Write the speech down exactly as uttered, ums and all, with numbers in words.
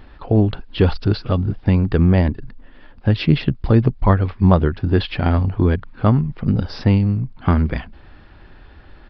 cold justice of the thing demanded that she should play the part of mother to this child who had come from the same convent.